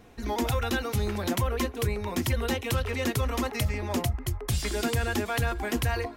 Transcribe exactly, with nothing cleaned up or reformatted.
Ahora da lo mismo, el amor y el turismo, diciéndole que no al que viene con romanticismo. Si te dan ganas de bailar, pues dale.